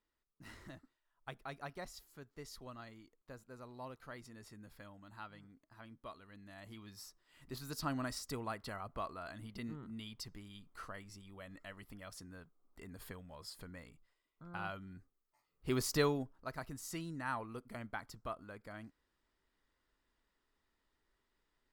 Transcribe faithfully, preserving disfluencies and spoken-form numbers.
I, I I guess for this one, I there's there's a lot of craziness in the film, and having having Butler in there, he was. This was the time when I still liked Gerard Butler, and he didn't mm. need to be crazy when everything else in the in the film was for me. Mm. Um, he was still like I can see now, look going back to Butler, going.